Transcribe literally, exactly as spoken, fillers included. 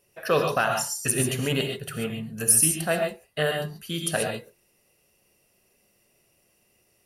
spectral class is intermediate between the C-type and P-type.